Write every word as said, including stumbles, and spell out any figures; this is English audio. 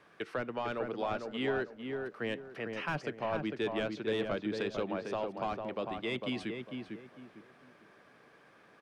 Good friend of mine over the last year, year, fantastic pod we did yesterday, if I do say so myself, talking about the Yankees. We